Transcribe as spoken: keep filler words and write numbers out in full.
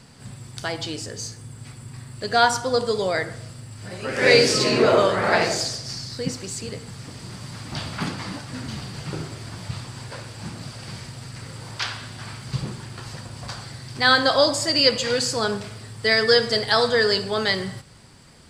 by Jesus. The Gospel of the Lord. Praise, Praise to you, O Christ. Please be seated. Now in the old city of Jerusalem, there lived an elderly woman